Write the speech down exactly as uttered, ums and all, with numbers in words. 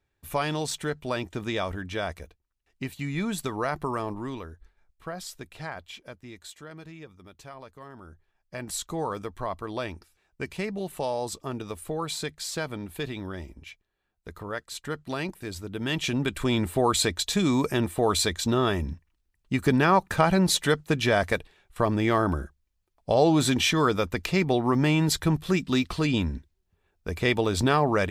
Final strip length of the outer jacket. If you use the wraparound ruler, press the catch at the extremity of the metallic armor and score the proper length. The cable falls under the four six seven fitting range. The correct strip length is the dimension between four six two and four six nine. You can now cut and strip the jacket from the armor. Always ensure that the cable remains completely clean. The cable is now ready